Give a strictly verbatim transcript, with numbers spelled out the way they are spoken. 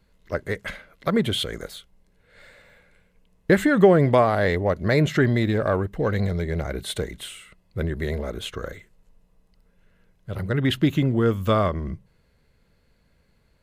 Like, let me just say this. If you're going by what mainstream media are reporting in the United States, then you're being led astray. And I'm going to be speaking with um,